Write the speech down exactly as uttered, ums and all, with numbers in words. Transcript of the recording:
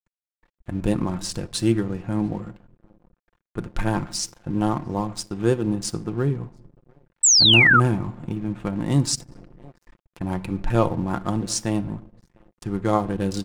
and bent my steps eagerly homeward. But the past had not lost the vividness of the real, and not now, even for an instant, can I compel my understanding to regard it as a